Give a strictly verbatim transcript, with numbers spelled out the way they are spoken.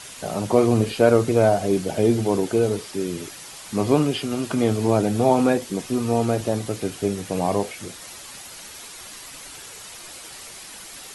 انقذه من الشارع وكده هيبقى هيكبر وكده، بس ما اظنش انه ممكن يعملوها لان هو مات، المفروض ان هو مات يعني فاكر الفيلم، فمعرفش بقى.